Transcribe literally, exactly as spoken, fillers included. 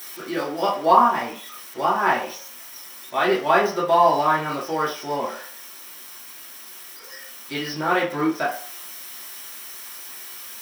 You know, what? Why? Why? Why, why is the ball lying on the forest floor? It is not a brute that...